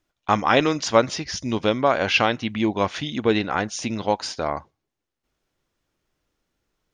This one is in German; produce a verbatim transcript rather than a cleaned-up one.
Am einundzwanzigsten November erscheint die Biografie über den einstigen Rockstar.